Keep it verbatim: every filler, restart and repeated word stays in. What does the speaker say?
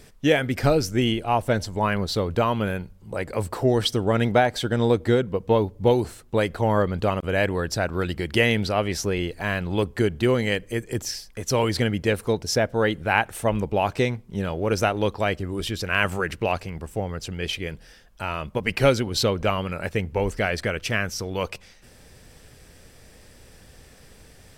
Yeah, and because the offensive line was so dominant, like, of course the running backs are going to look good, but both, both Blake Corum and Donovan Edwards had really good games, obviously, and look good doing it. it it's it's always going to be difficult to separate that from the blocking. You know, what does that look like if it was just an average blocking performance from Michigan? Um, but because it was so dominant, I think both guys got a chance to look